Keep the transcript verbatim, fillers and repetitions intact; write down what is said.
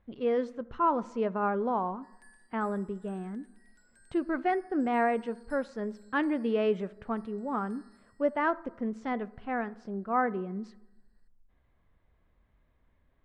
is the policy of our law," Allen began, "to prevent the marriage of persons under the age of twenty-one without the consent of parents and guardians."